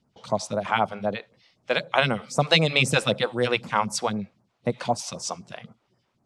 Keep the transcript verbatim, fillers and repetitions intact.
cost that I have, and that it, that it, I don't know, something in me says like it really counts when it costs us something.